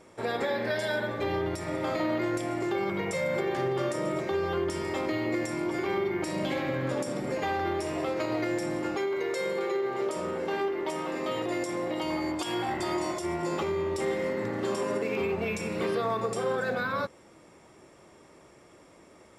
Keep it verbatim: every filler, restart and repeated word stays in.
On the board and I